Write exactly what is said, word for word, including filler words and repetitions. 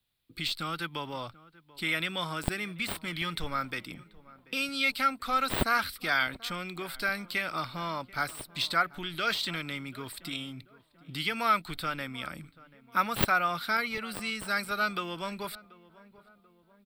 پیشنهاد بابا که یعنی ما حاضریم بیست میلیون تومان بدیم. این یکم کارو سخت کرد چون گفتن که آها پس بیشتر پول داشتین و نمیگفتین، دیگه ما هم کوتاه نمیاییم. اما سر آخر یه روزی زنگ زدم به بابام، گفت